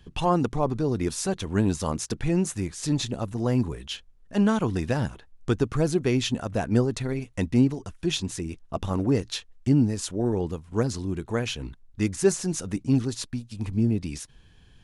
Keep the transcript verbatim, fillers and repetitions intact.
Upon the probability of such a renaissance depends the extension of the language, and not only that, but the preservation of that military and naval efficiency upon which, in this world of resolute aggression, the existence of the English-speaking communities